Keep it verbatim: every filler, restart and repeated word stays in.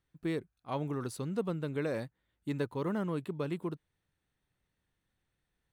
பேர் அவங்களோட சொந்த பந்தங்கள இந்த கொரோனா நோய்க்கு பலி கொடுத்